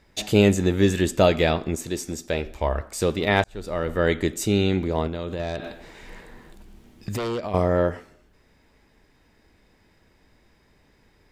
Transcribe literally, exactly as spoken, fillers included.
cans in the visitors' dugout in Citizens Bank Park. So the Astros are a very good team. We all know that. They are